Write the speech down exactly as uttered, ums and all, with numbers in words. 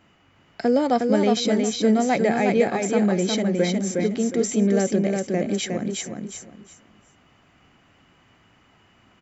A lot of Malaysians do not like the idea of some Malaysian brands looking too similar to the established ones.